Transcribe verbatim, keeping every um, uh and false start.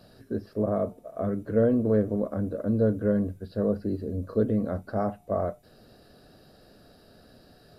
The slab are ground level and underground facilities including a car park.